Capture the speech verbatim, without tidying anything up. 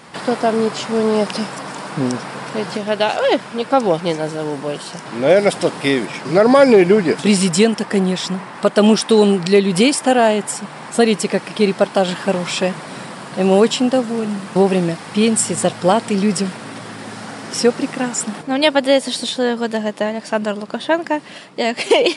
Что там ничего нету. Mm. Эти года. Ой, никого не назову больше. Наверное, Статкевич. Нормальные люди. Президента, конечно. Потому что он для людей старается. Смотрите, как, какие репортажи хорошие. И мы очень довольны. Вовремя пенсии, зарплаты людям. Все прекрасно. Но мне падаецца, што шлыя года гэта Александр Лукашенко.